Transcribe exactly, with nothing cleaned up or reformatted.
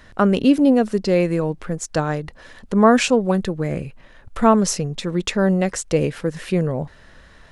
On the evening of the day the old prince died, the marshal went away, promising to return next day for the funeral.